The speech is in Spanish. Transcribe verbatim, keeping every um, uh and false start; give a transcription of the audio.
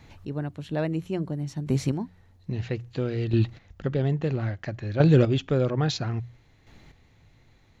y bueno, pues la bendición con el Santísimo. En efecto, el, propiamente la Catedral del Obispo de Roma, San